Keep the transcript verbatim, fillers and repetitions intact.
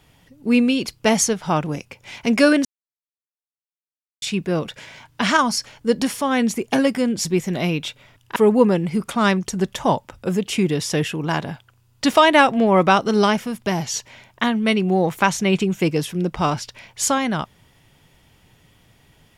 We meet Bess of Hardwick and go in. She built a house that defines the elegant Elizabethan age for a woman who climbed to the top of the Tudor social ladder. To find out more about the life of Bess and many more fascinating figures from the past, sign up.